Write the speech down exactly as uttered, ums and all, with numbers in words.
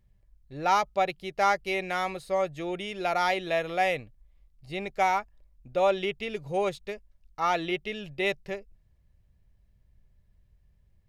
लापर्किता के नामसँ जोड़ी लड़ाइ लड़लनि, जिनका द लिटिल घोस्ट आ लिटिल डेथ